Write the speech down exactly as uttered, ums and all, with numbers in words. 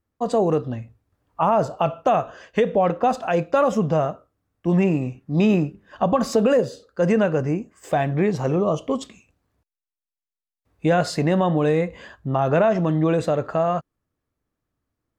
उरत नाही. आज आत्ता हे पॉडकास्ट ऐकताना सुद्धा तुम्ही, मी, आपण सगळेच कधी ना कधी फॅनरी झालेलो असतोच की. या सिनेमामुळे नागराज मंजुळेसारखा